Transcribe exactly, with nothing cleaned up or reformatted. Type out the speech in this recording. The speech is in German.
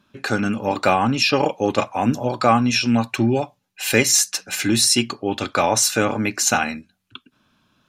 können organischer oder anorganischer Natur, fest, flüssig oder gasförmig sein.